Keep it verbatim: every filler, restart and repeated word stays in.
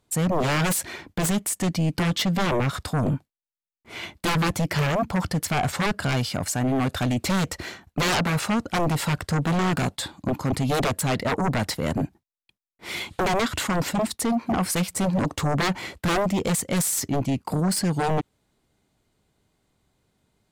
Selben Jahres besetzte die deutsche Wehrmacht Rom. Der Vatikan pochte zwar erfolgreich auf seine Neutralität, war aber fortan de facto belagert und konnte jederzeit erobert werden. In der Nacht vom fünfzehnten auf sechzehnten Oktober drang die S S in die große römische